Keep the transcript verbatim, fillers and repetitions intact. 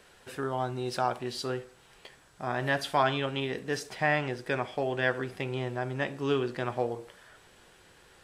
through on these, obviously. Uh, and that's fine, you don't need it. This tang is going to hold everything in. I mean, that glue is going to hold